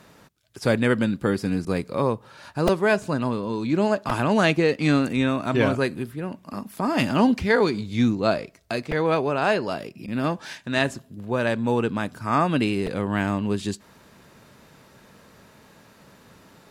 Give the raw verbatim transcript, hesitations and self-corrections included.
So I'd never been the person who's like, oh, I love wrestling. Oh, oh you don't like? Oh, I don't like it. You know, you know. I'm yeah. always like, if you don't, oh, fine. I don't care what you like. I care about what I like. You know, and that's what I molded my comedy around. Was just